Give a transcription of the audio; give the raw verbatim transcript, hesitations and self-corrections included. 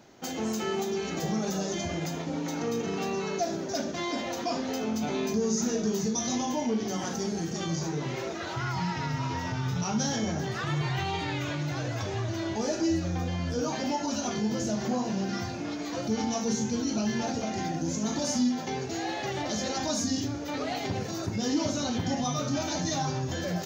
Dossier, dossier, ma camarade, on dit la matière, amen. On a dit, et là, comment poser la promesse à quoi on a soutenir la lumière de la télévision. On a aussi. Est-ce que la aussi? Mais il y a aussi la promesse à